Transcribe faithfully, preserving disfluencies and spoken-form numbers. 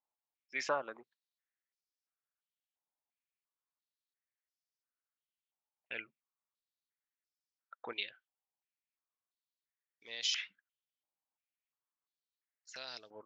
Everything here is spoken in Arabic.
دي سهلة دي. حلو. كونيا. ماشي. سهلة برضه.